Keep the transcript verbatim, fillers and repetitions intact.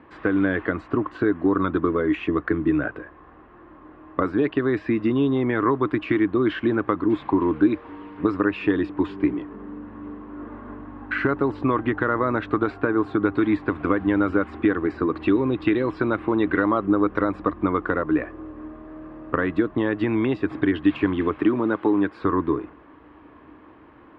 Стальная конструкция горнодобывающего комбината. Позвякивая соединениями, роботы чередой шли на погрузку руды, возвращались пустыми. Шаттл с Норги-каравана, что доставил сюда туристов два дня назад с первой Салактионы, терялся на фоне громадного транспортного корабля. Пройдет не один месяц, прежде чем его трюмы наполнятся рудой.